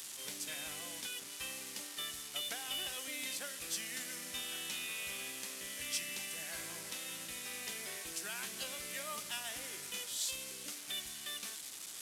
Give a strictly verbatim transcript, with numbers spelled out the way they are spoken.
the town about how he's hurt you, let you down. Dry up your eyes,